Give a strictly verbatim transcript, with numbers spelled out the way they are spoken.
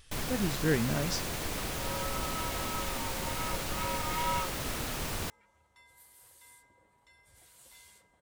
But he's very nice.